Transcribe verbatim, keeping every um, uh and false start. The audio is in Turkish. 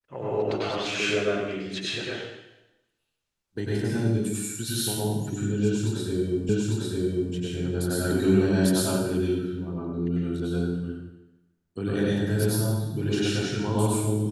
O tarz bir şeyler ilgi çeker. Beklenen ve sürpriz son filmleri çok seviyorum. Çok seviyorum. İşte mesela Görmeyen Cesaret diye bir film var. Öyle enteresan, böyle şaşırtmalar sonu